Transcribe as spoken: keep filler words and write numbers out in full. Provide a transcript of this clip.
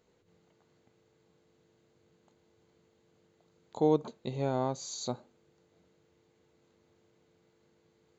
код гиасса